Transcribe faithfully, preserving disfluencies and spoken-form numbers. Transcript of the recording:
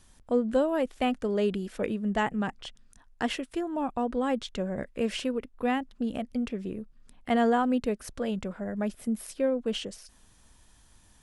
Although I thank the lady for even that much, I should feel more obliged to her if she would grant me an interview and allow me to explain to her my sincere wishes.